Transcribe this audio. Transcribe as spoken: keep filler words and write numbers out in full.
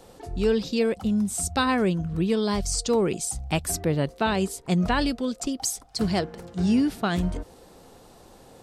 You'll hear inspiring real-life stories, expert advice, and valuable tips to help you find